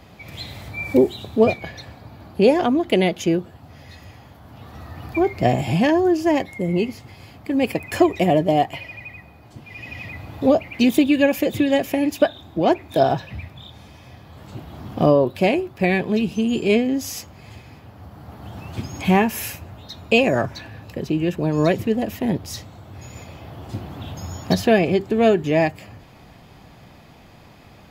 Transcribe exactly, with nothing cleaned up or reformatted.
Ooh, what? Yeah, I'm looking at you. What the hell is that thing? He's gonna make a coat out of that. What? You think you're gonna fit through that fence? But what the? Okay, apparently he is half air because he just went right through that fence. That's right, hit the road, Jack.